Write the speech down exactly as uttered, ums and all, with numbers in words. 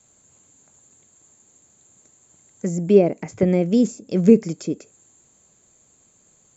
сбер остановись и выключить